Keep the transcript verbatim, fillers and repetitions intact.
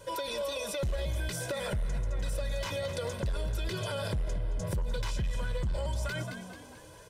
So you think it's a rising star? This like a hill down, down to your heart. From the tree by the outside.